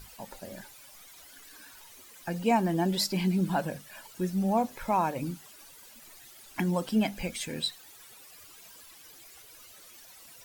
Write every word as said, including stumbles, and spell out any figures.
I'll play her. Again, an understanding mother. With more prodding and looking at pictures,